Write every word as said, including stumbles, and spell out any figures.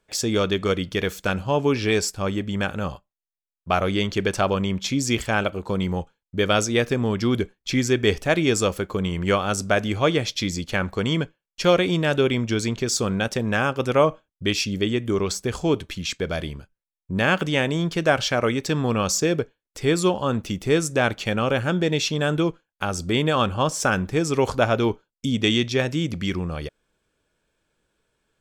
عکس یادگاری گرفتن‌ها و ژست‌های بی‌معنا. برای اینکه بتوانیم چیزی خلق کنیم و به وضعیت موجود چیز بهتری اضافه کنیم یا از بدیهایش چیزی کم کنیم، چاره ای نداریم جز اینکه سنت نقد را به شیوه درست خود پیش ببریم. نقد یعنی اینکه در شرایط مناسب تز و آنتیتز در کنار هم بنشینند و از بین آنها سنتز رخ دهد و ایده جدید بیرون آید.